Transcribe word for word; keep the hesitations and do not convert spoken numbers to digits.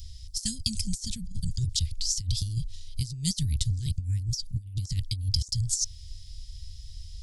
So inconsiderable an object, said he, is misery to light minds when it is at any distance.